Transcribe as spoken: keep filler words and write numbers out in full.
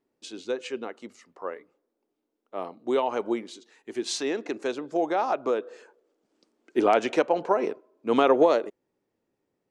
that should not keep us from praying. Um, we all have weaknesses. If it's sin, confess it before God. But Elijah kept on praying, no matter what.